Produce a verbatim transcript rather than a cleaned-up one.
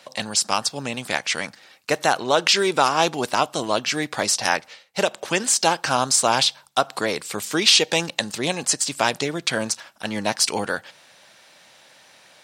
and responsible manufacturing. Get that luxury vibe without the luxury price tag. Hit up quince.com slash upgrade for free shipping and three sixty-five day returns on your next order.